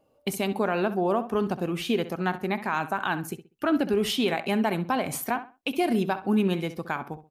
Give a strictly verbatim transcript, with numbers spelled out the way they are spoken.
E sei ancora al lavoro, pronta per uscire e tornartene a casa, anzi, pronta per uscire e andare in palestra, e ti arriva un'email del tuo capo.